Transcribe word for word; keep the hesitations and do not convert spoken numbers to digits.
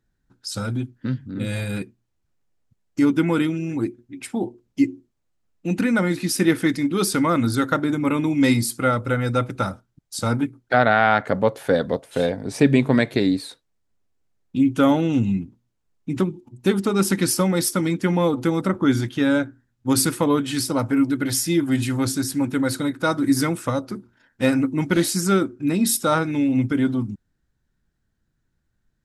sabe? Uhum. É, eu demorei um, tipo, e- um treinamento que seria feito em duas semanas, eu acabei demorando um mês para para me adaptar, sabe? Caraca, boto fé, boto fé. Eu sei bem como é que é isso. Então, então teve toda essa questão, mas também tem uma tem outra coisa, que é você falou de, sei lá, período depressivo e de você se manter mais conectado, isso é um fato. É, n- não precisa nem estar num, num período